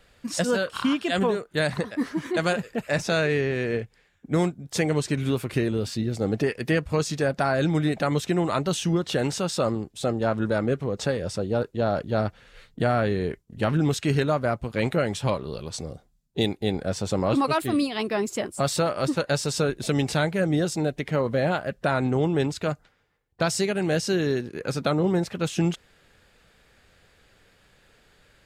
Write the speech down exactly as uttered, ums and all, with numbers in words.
sidder altså, og kigge jamen, på. Det, ja, jeg var, altså, øh, nogen tænker måske, det lyder forkælet at sige og sådan noget, men det, det jeg prøver at sige, det er, at der er alle mulige, der er måske nogle andre sure chancer, som, som jeg vil være med på at tage. Altså, jeg, jeg, jeg, jeg, øh, jeg vil måske hellere være på rengøringsholdet eller sådan noget. En, en, altså, som også du må måske... godt få min rengøringstjeneste. Og så, og så, altså, så, så min tanke er mere sådan, at det kan jo være, at der er nogle mennesker, der er sikkert en masse, altså der er nogle mennesker, der synes,